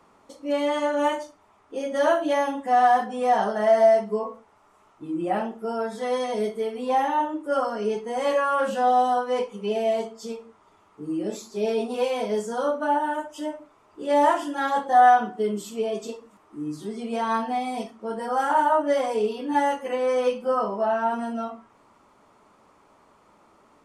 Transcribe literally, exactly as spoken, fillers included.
Śpiewać i do wianka białego. I wianko, że ty wianko, i te różowe kwiecie. I już cię nie zobaczę, jaż na tamtym świecie. I rzuć wianek pod lawę i nakryj go wanną.